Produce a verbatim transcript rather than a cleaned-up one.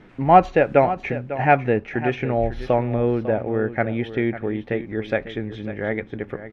Modstep don't tr have the traditional song mode that we're kind of used to, to where you take your sections and you drag it to different